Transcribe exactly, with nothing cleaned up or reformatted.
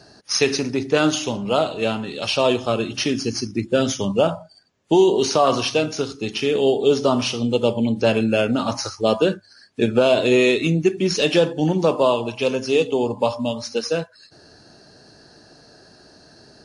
seçildikten sonra, yani aşağı yukarı iki yıl seçildikten sonra bu sazişten çıxdı ki, o öz danışığında da bunun dəlillərini açıqladı və e, indi biz əgər bununla bağlı gələcəyə doğru baxmaq istəsək,